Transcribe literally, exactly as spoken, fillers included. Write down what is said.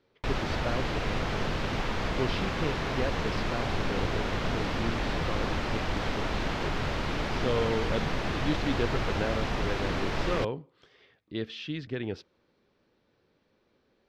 with the spouse available. Well, she can't get the spouse available until you start taking shifts. So uh, it used to be different, but now that's the way that is. So if she's getting a